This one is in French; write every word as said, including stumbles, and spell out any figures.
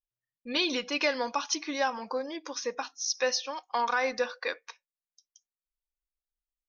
Mais il est également particulièrement connu pour ses participations en Ryder Cup.